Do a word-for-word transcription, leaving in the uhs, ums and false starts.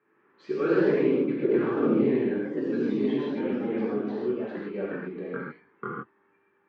Sie äußerte gegen Familie, des Medizinischen Familie und zurück zu ihrem Gedenk.